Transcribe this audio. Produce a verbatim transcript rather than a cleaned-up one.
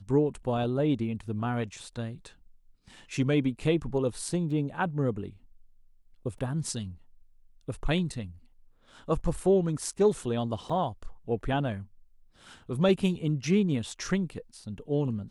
brought by a lady into the marriage state. She may be capable of singing admirably, of dancing, of painting, of performing skillfully on the harp or piano, of making ingenious trinkets and ornaments.